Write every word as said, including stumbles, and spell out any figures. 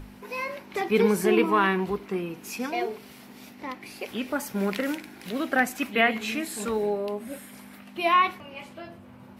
Теперь мы заливаем вот этим. И посмотрим. Будут расти пять часов. пять.